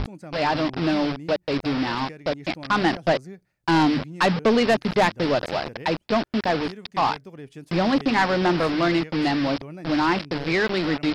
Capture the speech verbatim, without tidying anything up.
I don't know what they do now, so I can't comment, but um, I believe that's exactly what it was. I don't think I was taught. The only thing I remember learning from them was when I severely reduced